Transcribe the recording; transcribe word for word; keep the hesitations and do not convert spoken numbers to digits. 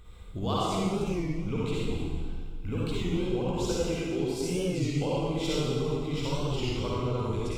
ওয়াসিম উদ্দিন লক্ষ্মীপুর। লক্ষ্মীপুরে মোটরসাইকেল ও সিএনজি অটোরিকশার মুখোমুখি সংঘর্ষের ঘটনা ঘটেছে।